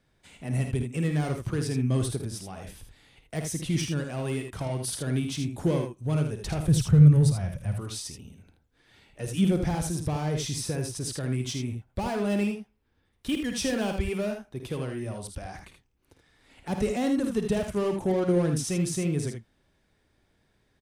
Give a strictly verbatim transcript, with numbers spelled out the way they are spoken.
and had been in and out of prison most of his life. Executioner Elliot called Scarnici, quote, one of the toughest criminals I have ever seen. As Eva passes by, she says to Scarnici, "Bye, Lenny." "Keep your chin up, Eva," the killer yells back. At the end of the death row corridor in Sing Sing is a